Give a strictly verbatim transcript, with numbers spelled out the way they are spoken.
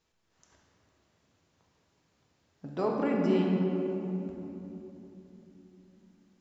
добрый день